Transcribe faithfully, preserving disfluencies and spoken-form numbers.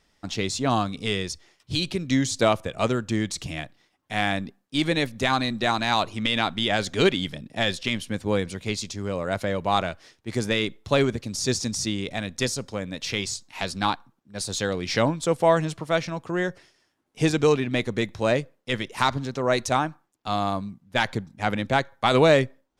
Chase Young is he can do stuff that other dudes can't. And even if down in, down out, he may not be as good even as James Smith-Williams or Casey Tuhill or F A Obata, because they play with a consistency and a discipline that Chase has not necessarily shown so far in his professional career. His ability to make a big play, if it happens at the right time, um, that could have an impact. By the way,